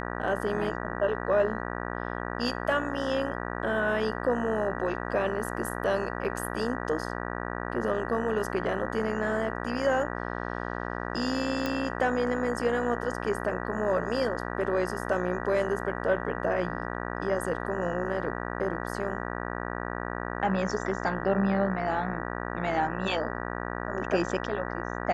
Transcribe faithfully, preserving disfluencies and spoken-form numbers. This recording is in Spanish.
así mismo, tal cual. Y también hay como volcanes que están extintos, que son como los que ya no tienen nada de actividad. Y también le mencionan otros que están como dormidos, pero esos también pueden despertar, ¿verdad? Y, y hacer como una eru erupción. A mí esos que están dormidos me dan, me dan miedo, porque dice que lo que está